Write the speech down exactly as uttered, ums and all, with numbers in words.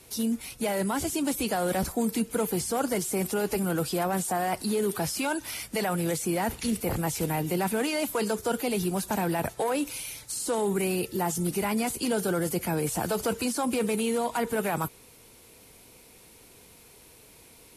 Kim, y además es investigador adjunto y profesor del Centro de Tecnología Avanzada y Educación de la Universidad Internacional de la Florida, y fue el doctor que elegimos para hablar hoy sobre las migrañas y los dolores de cabeza. Doctor Pinzón, bienvenido al programa.